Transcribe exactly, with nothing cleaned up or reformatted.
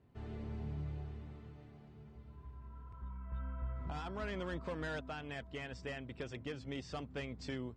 I'm running the Marine Corps Marathon in Afghanistan because it gives me something to